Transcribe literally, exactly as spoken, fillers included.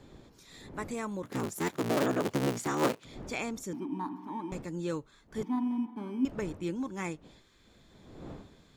Và theo một khảo sát của Bộ Lao động Thương binh Xã hội, trẻ em sử dụng mạng xã hội ngày càng nhiều, thời gian lên tới bảy tiếng một ngày.